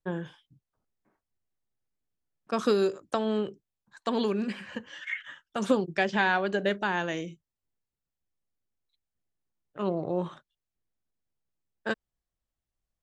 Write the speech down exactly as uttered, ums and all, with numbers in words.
อ่าก็คือต้องต้องลุ้นต้องส่งกาชาว่าจะได้ปลาอะไรโอ้